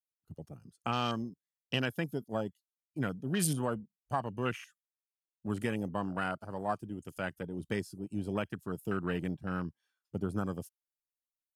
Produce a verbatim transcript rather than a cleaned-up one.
a couple times. Um, and I think that, like, you know, the reasons why Papa Bush was getting a bum rap have a lot to do with the fact that it was basically, he was elected for a third Reagan term, but there's none of the